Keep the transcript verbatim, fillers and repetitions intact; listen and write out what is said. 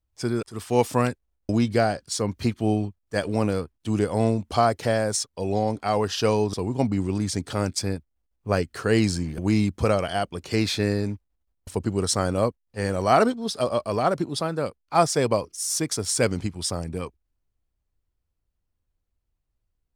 to the to the forefront. We got some people that want to do their own podcasts along our shows. So we're going to be releasing content like crazy. We put out an application for people to sign up, and a lot of people, a, a lot of people signed up. I'll say about six or seven people signed up.